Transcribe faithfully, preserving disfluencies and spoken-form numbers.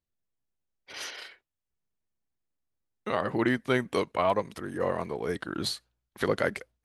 All right, who do you think the bottom three are on the Lakers? I feel like I,